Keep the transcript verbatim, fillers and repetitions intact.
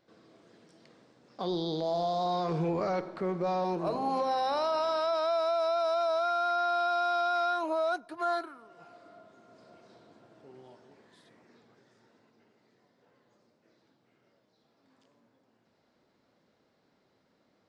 अल्लाहु अकबर, अल्लाहु अकबर।